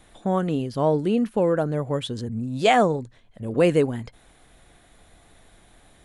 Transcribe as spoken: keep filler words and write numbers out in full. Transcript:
Pawnees all leaned forward on their horses and yelled, and away they went.